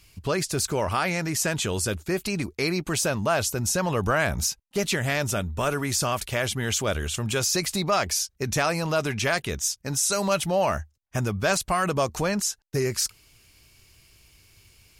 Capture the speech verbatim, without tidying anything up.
Place to score high-end essentials at fifty to eighty percent less than similar brands. Get your hands on buttery soft cashmere sweaters from just sixty bucks, Italian leather jackets, and so much more. And the best part about Quince, they ex-